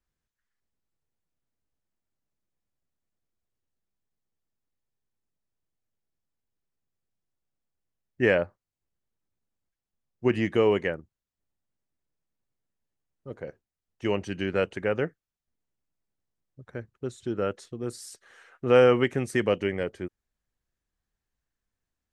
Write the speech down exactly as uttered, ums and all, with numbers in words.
Yeah. Would you go again? Okay. Do you want to do that together? Okay, let's do that. So let's uh, we can see about doing that too.